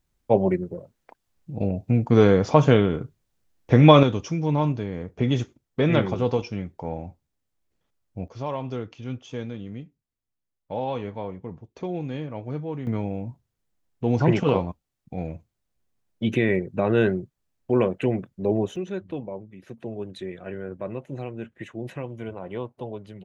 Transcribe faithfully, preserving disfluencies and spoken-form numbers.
버리는 거야. 어, 음, 근데 사실 백만 해도 충분한데 백이십 맨날 음, 가져다 주니까 어, 그 사람들 기준치에는 이미 아, 얘가 이걸 못 태우네 라고 해버리면 너무 그니까. 상처잖아. 어, 이게 나는 몰라 좀 너무 순수했던 마음도 있었던 건지 아니면 만났던 사람들이 그렇게 좋은 사람들은 아니었던 건지